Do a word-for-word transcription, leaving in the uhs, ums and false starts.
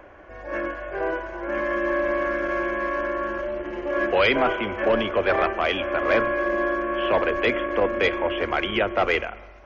Poema sinfónico de Rafael Ferrer sobre texto de José María Tavera.